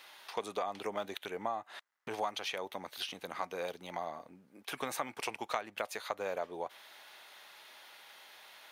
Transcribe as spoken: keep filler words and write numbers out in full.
wchodzę do Andromedy, który ma, włącza się automatycznie ten H D R, nie ma, tylko na samym początku kalibracja H D R a była.